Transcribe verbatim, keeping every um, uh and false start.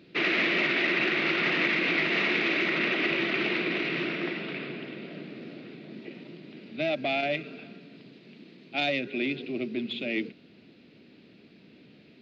Thereby, I at least would have been saved.